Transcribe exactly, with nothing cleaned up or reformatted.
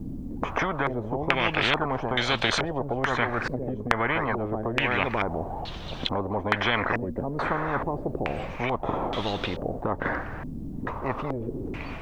Чудо суховато. Я думаю, что из этой сливы получится отличное варенье, даже повидло. Возможно, и джем какой-то. Вот. Так.